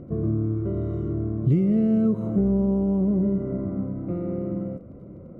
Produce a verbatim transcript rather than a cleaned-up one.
烈火